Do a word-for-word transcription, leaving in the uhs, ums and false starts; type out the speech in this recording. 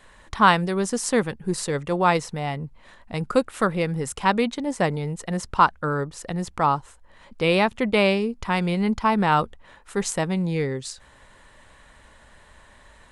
time there was a servant who served a wise man, and cooked for him his cabbage and his onions and his pot herbs and his broth, day after day, time in and time out, for seven years.